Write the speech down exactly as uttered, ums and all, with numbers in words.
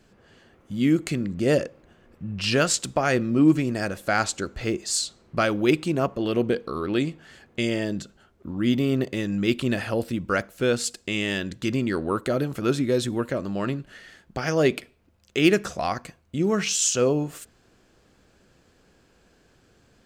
you can get just by moving at a faster pace, by waking up a little bit early and reading and making a healthy breakfast and getting your workout in. For those of you guys who work out in the morning, by like eight o'clock, you are so